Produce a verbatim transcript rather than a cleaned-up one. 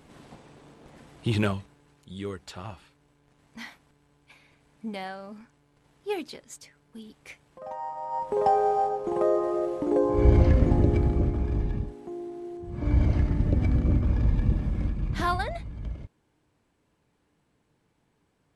You know, you're tough. No, you're just weak. Helen?